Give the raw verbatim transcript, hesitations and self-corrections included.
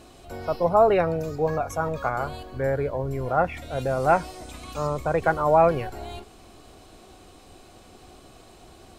Satu hal yang gue nggak sangka dari All New Rush adalah uh, tarikan awalnya.